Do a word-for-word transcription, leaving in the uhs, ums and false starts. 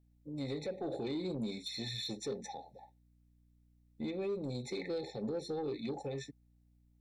你人家不回应你其实是正常的，因为你这个很多时候有可能是